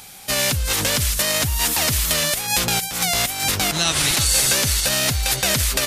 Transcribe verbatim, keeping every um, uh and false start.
Lovely.